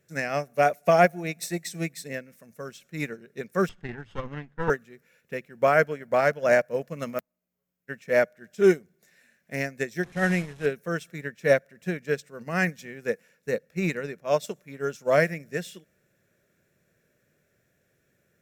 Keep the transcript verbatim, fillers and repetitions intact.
now, about five weeks, six weeks in from First Peter. In First Peter, so I'm going to encourage you, take your Bible, your Bible app, open them up to chapter two. And as you're turning to First Peter chapter two, just to remind you that, that Peter, the Apostle Peter, is writing this